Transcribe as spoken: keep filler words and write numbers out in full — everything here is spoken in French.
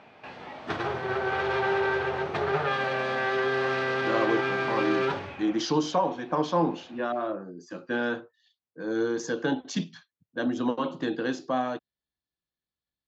Ah oui, je comprends. Les, les- les choses changent, les temps changent. Il y a euh, certains, euh, certains types d'amusement qui t'intéressent pas,